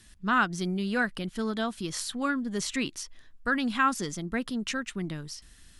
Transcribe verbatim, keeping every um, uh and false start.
Mobs in New York and Philadelphia swarmed the streets, burning houses and breaking church windows.